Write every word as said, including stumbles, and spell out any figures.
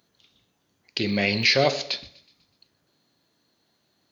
Gemeinschaft